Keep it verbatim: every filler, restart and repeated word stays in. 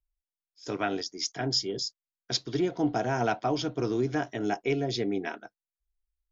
Salvant les distàncies, es podria comparar a la pausa produïda en la ela geminada.